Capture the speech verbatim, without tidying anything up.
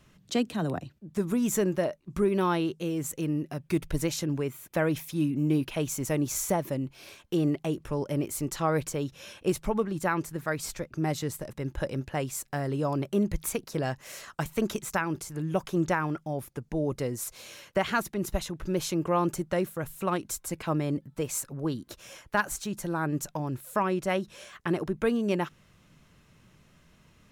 Jade Callaway. The reason that Brunei is in a good position with very few new cases, only seven in April in its entirety, is probably down to the very strict measures that have been put in place early on. In particular, I think it's down to the locking down of the borders. There has been special permission granted, though, for a flight to come in this week. That's due to land on Friday, and it will be bringing in a